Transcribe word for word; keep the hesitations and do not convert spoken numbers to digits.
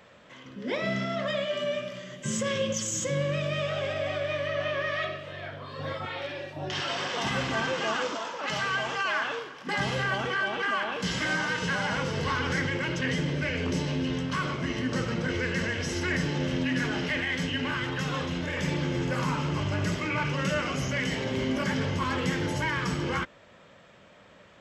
Lily Saint Cyr.